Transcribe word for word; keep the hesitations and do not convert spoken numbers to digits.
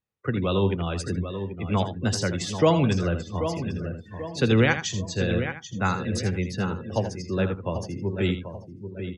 pretty well organised and if not necessarily strong within the Labour Party. So the reaction to that in terms of the internal politics of the Labour Party would be